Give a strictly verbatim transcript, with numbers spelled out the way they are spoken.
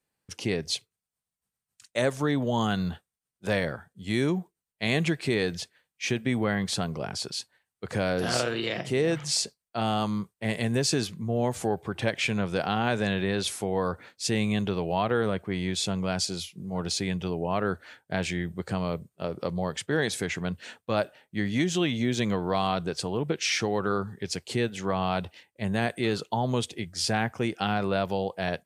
kids. Everyone there, you and your kids, should be wearing sunglasses because oh, yeah, kids, yeah. um, and, and this is more for protection of the eye than it is for seeing into the water. Like we use sunglasses more to see into the water as you become a, a, a more experienced fisherman. But you're usually using a rod that's a little bit shorter. It's a kid's rod, and that is almost exactly eye level at